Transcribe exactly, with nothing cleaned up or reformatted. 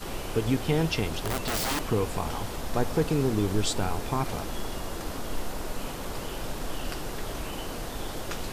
but you can change that design profile by clicking the louver style pop-up.